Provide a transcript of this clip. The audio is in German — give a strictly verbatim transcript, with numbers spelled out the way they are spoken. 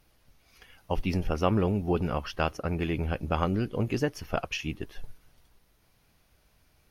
Auf diesen Versammlungen wurden auch Staatsangelegenheiten behandelt und Gesetze verabschiedet.